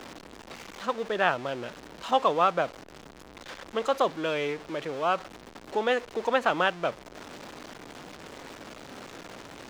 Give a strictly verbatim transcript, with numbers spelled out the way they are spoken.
ถ้ากูไปด่ามันอะเท่ากับว่าแบบมันก็จบเลยหมายถึงว่ากูไม่กูก็ไม่สามารถแบบ